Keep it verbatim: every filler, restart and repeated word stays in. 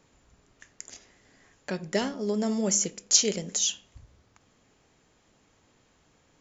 когда луномосик челлендж